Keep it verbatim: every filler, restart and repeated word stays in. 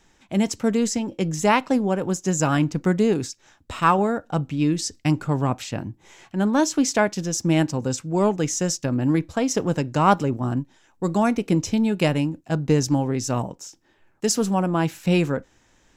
and it's producing exactly what it was designed to produce: power, abuse, and corruption. And unless we start to dismantle this worldly system and replace it with a godly one, we're going to continue getting abysmal results. This was one of my favorite